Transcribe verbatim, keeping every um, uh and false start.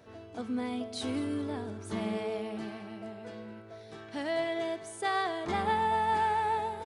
of my true love's hair. Her lips are love.